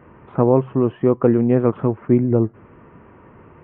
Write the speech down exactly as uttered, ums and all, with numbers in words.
qualsevol solució que allunyés el seu fill del